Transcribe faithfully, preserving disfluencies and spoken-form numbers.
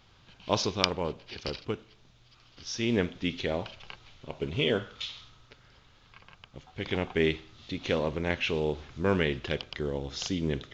Also thought about if I put the C N I M decal up in here, of picking up a decal of an actual mermaid type girl, sea nymph